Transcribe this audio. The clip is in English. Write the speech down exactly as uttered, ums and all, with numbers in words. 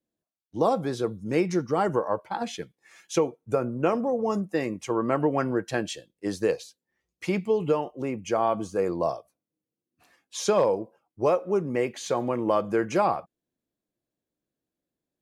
Love is a major driver, our passion. So the number one thing to remember when retention is this: people don't leave jobs they love. So what would make someone love their job?